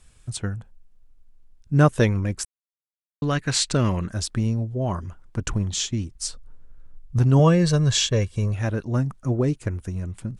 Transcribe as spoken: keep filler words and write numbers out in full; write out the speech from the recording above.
answered. Nothing makes like a stone as being warm between sheets. The noise and the shaking had at length awakened the infant,